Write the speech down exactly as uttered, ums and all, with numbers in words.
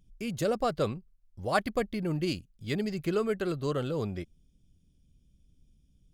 ఈ జలపాతం వాటిపట్టి నుండి ఎనిమిది కిలోమీటర్ల దూరంలో ఉంది.